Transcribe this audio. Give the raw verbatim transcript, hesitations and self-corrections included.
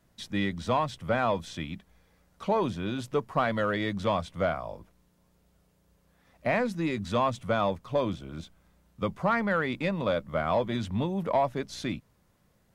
the exhaust valve seat closes the primary exhaust valve. As the exhaust valve closes, the primary inlet valve is moved off its seat.